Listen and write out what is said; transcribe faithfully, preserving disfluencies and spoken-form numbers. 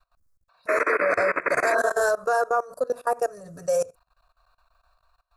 انا ب- بعمل كل حاجه من البدايه.